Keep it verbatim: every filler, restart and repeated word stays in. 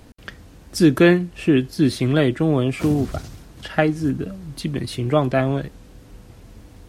字根是字形类中文输入法拆字的基本形状单位。